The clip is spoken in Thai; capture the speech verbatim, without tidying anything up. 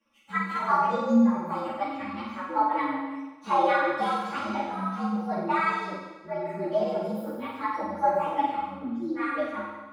ถ้าถ้าเราไม่ได้นิ่งนอนใจกับปัญหานะครับเรากำลังพยายามแก้ไขแล้วก็ให้ทุกคนได้เงินคืนได้เร็วที่สุดนะคะผมเข้าใจปัญหาของคุณพี่มากเลยครับ